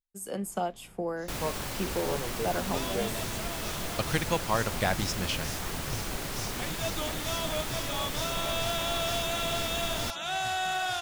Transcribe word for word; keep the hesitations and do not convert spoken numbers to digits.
and such for people that are homeless. A critical part of Gabby's mission.